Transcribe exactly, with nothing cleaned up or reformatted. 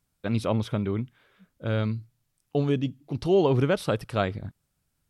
en iets anders gaan doen. Um, om weer die controle over de wedstrijd te krijgen.